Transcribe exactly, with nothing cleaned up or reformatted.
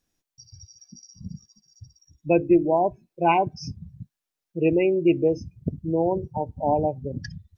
But the wharf rats remain the best known of all of them.